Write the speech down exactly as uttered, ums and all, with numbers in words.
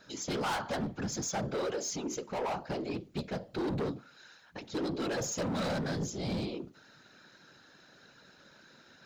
de, sei lá, até no processador, assim, você coloca ali, pica tudo, aquilo dura semanas e...